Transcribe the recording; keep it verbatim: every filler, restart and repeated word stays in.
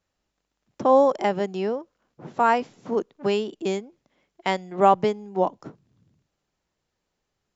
Toh Avenue five Footway Inn and Robin Walk